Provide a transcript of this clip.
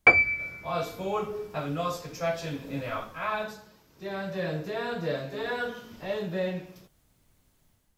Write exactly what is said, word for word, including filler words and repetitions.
Eyes forward, have a nice contraction in our abs. Down, down, down, down, down, and then